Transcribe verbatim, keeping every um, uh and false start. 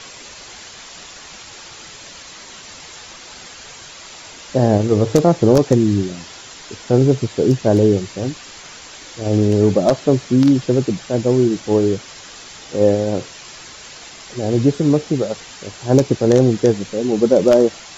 آه ببساطة عشان هو كان استنزف إسرائيل فعليا، فاهم؟ يعني وبقى أصلا في شبكة دفاع جوي قوية. آه يعني الجيش المصري بقى في في حالة قتالية ممتازة، فاهم؟ وبدأ بقى